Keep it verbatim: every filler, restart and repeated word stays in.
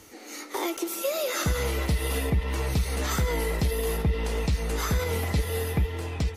I can feel your heartbeat, heartbeat, heartbeat.